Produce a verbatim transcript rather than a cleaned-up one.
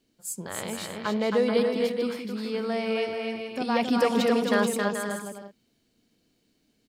sneš a nedojde ti v tu chvíli, jaký to může mít následek.